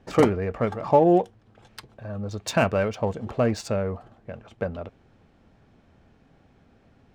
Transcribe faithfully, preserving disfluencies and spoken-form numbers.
through the appropriate hole, and there's a tab there which holds it in place, so again just bend that